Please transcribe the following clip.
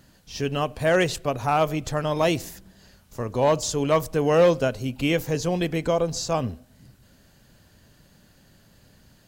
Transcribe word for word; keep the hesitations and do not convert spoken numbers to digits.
should not perish but have eternal life. For God so loved the world that he gave his only begotten Son,